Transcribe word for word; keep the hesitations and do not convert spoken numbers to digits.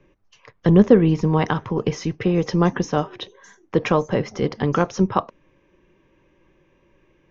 Another reason why Apple is superior to Microsoft, the troll posted, and grab some pop.